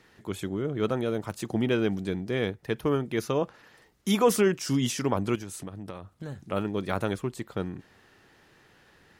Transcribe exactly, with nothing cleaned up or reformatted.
것이고요. 여당 야당 같이 고민해야 되는 문제인데 대통령께서 이것을 주 이슈로 만들어주셨으면 한다라는 네. 것 야당의 솔직한